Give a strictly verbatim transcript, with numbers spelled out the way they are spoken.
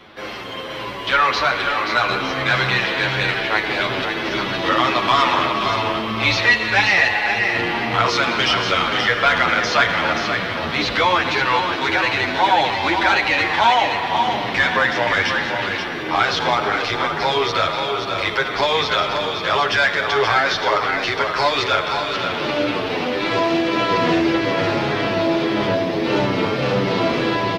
General Savage, Mellon, navigation, F A, track to help. We're on the bomber. He's hit bad. I'll send Bishop down to get back on that cycle. He's going, General. We gotta get him home. We've gotta get him home. Can't break formation. High squadron, keep it closed up. Keep it closed up. Yellow Jacket to High Squadron, keep it closed up.